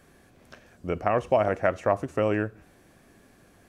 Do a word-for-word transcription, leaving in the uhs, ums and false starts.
The power supply had a catastrophic failure.